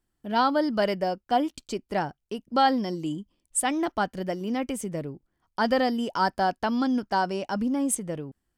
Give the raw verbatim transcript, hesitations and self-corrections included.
ರಾವಲ್ ಬರೆದ ಕಲ್ಟ್ ಚಿತ್ರ ಇಕ್ಬಾಲ್‌ನಲ್ಲಿ ಸಣ್ಣ ಪಾತ್ರದಲ್ಲಿ ನಟಿಸಿದರು, ಅದರಲ್ಲಿ ಆತ ತಮ್ಮನ್ನು ತಾವೇ ಅಭಿನಯಿಸಿದರು.